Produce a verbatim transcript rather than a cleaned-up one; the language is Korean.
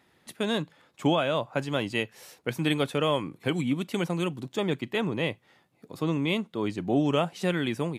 표는 좋아요. 하지만 이제 말씀드린 것처럼 결국 이 부 팀을 상대로 무득점이었기 때문에 손흥민 또 이제 모우라, 히샤를리송